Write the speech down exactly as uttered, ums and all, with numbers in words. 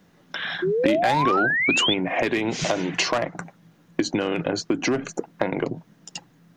The angle between heading and track is known as the drift angle.